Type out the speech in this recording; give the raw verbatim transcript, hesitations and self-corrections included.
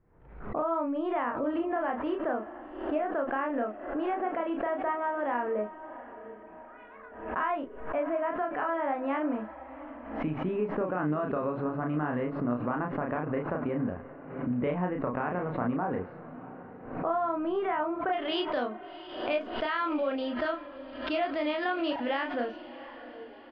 Oh, mira, un lindo gatito. Quiero tocarlo. Mira esa carita tan adorable. ¡Ay! Ese gato acaba de arañarme. Si sigues tocando a todos los animales, nos van a sacar de esta tienda. Deja de tocar a los animales. Oh, mira, un perrito. Es tan bonito. Quiero tenerlo en mis brazos.